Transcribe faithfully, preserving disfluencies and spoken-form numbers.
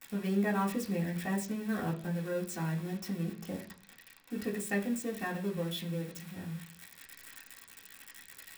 Levine got off his mare and, fastening her up on the roadside, went to meet Kit, who took a second sniff out of a bush and gave it to him.